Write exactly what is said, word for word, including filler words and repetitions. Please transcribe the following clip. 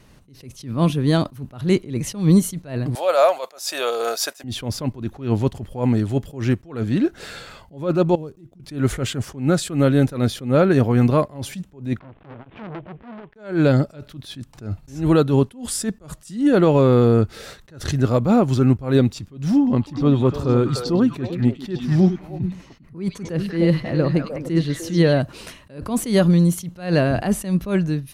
Effectivement, je viens vous parler élections municipales. Voilà, on va passer euh, cette émission ensemble pour découvrir votre programme et vos projets pour la ville. On va d'abord écouter le Flash Info national et international et on reviendra ensuite pour des considérations beaucoup plus locales. À tout de suite. Et voilà de retour, c'est parti. Alors, euh, Catherine Rabat, vous allez nous parler un petit peu de vous, un petit peu de votre euh, historique. Mais qui êtes-vous ? Oui, tout à fait. Alors, écoutez, je suis euh, conseillère municipale à Saint-Paul depuis